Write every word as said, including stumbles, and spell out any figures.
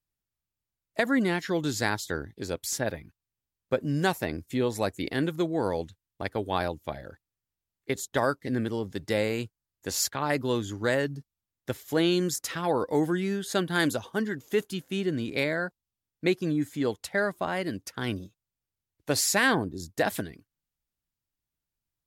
Every natural disaster is upsetting, but nothing feels like the end of the world like a wildfire. It's dark in the middle of the day, the sky glows red, the flames tower over you, sometimes one hundred fifty feet in the air, making you feel terrified and tiny. The sound is deafening.